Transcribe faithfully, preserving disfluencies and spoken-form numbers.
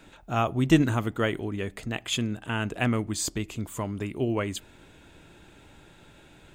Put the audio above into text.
Uh, we didn't have a great audio connection, and Emma was speaking from the always